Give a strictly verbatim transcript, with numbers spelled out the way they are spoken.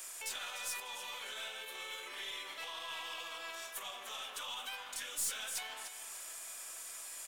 Tells for everyone from the dawn till set.